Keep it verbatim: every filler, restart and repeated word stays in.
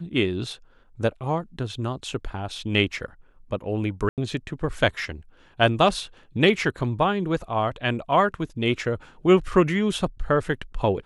is that art does not surpass nature, but only brings it to perfection, and thus nature combined with art and art with nature will produce a perfect poet.